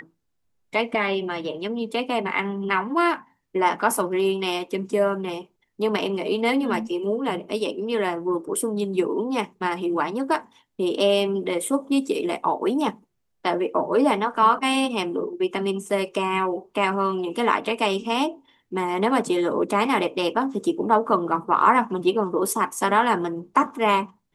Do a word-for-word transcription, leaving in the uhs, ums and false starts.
Trái cây mà dạng giống như trái cây mà ăn nóng á là có sầu riêng nè, chôm chôm nè. Nhưng mà em nghĩ nếu như mà Ừ. chị muốn là cái dạng giống như là vừa bổ sung dinh dưỡng nha mà hiệu quả nhất á, thì em đề xuất với chị là ổi nha. Tại vì ổi là nó có cái hàm lượng vitamin C cao, cao hơn những cái loại trái cây khác. Mà nếu mà chị lựa trái nào đẹp đẹp á thì chị cũng đâu cần gọt vỏ đâu, mình chỉ cần rửa sạch sau đó là mình tách ra,